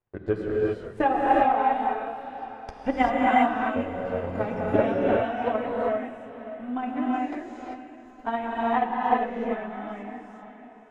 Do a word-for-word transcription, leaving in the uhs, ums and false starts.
So I have Penelope, right? Florence, minor, minor. I have